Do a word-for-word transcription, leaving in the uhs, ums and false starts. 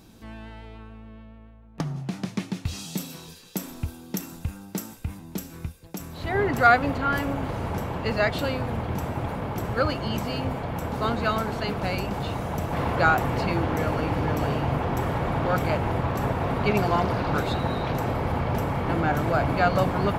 Sharing a driving time is actually really easy as long as y'all are on the same page. You've got to really, really work at getting along with the person, no matter what. You gotta overlook